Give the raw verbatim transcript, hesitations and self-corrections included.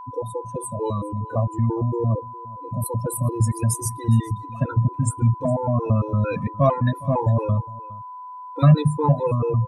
concentrer sur euh, le cardio, euh, concentrer sur des exercices qui, qui prennent un peu plus de temps euh, et pas un effort, euh, pas un effort euh,